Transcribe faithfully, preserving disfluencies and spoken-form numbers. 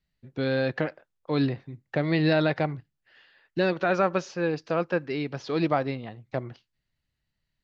ب- ك- قول لي كمل. لا لا كمل. لا انا كنت عايز اعرف بس اشتغلت قد ايه، بس قول لي بعدين يعني كمل.